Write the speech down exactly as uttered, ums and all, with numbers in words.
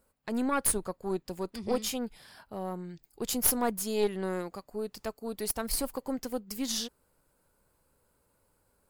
анимацию какую-то, вот mm-hmm. очень, эм, очень самодельную, какую-то такую, то есть там все в каком-то вот движении.